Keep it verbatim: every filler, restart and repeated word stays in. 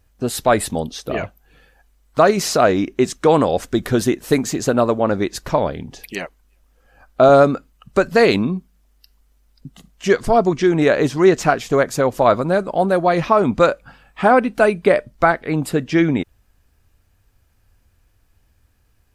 the space monster. Yeah. They say it's gone off because it thinks it's another one of its kind. Yeah. Um, but then Fireball Junior is reattached to X L five and they're on their way home. But how did they get back into Junior?